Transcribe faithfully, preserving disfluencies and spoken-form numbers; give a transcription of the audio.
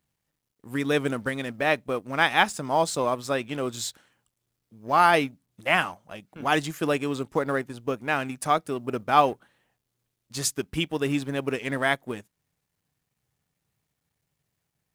reliving and bringing it back. But when I asked him also, I was like, you know, just why now? Like, hmm. why did you feel like it was important to write this book now? And he talked a little bit about just the people that he's been able to interact with.